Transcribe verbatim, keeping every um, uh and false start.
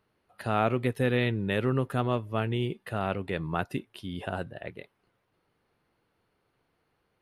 ކާރުގެ ތެރެއިން ނެރުނުކަމަށް ވަނީ ކާރުގެ މަތި ކީހާ ދައިގެން